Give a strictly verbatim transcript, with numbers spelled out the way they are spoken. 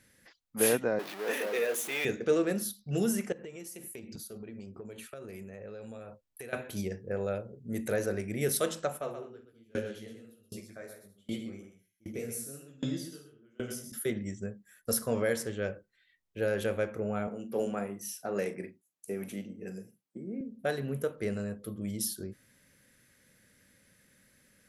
Verdade, verdade. É assim, pelo menos música tem esse efeito sobre mim, como eu te falei, né? Ela é uma terapia, ela me traz alegria. Só de estar falando aqui já de gêneros musicais contigo e, e pensando nisso, eu já me sinto feliz, né? Nossa conversa já, já, já vai para um, ar- um tom mais alegre, eu diria, né? E vale muito a pena, né? Tudo isso.